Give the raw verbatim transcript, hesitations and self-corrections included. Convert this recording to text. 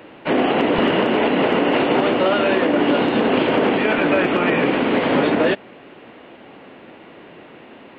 cuarenta y ocho.